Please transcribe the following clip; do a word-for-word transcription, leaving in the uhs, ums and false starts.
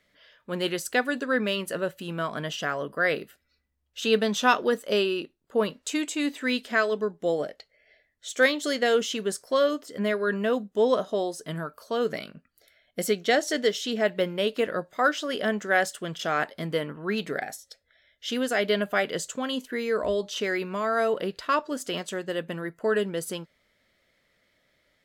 when they discovered the remains of a female in a shallow grave. She had been shot with a point two two three caliber bullet. Strangely, though, she was clothed and there were no bullet holes in her clothing. It suggested that she had been naked or partially undressed when shot and then redressed. She was identified as twenty-three-year-old Sherry Morrow, a topless dancer that had been reported missing.